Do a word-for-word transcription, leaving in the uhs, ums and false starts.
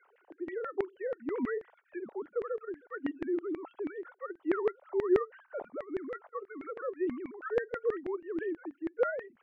Переработки объемы сельхозтоваропроизводители вынуждены экспортировать сою, основным экспортным направлением уже который год является Китай.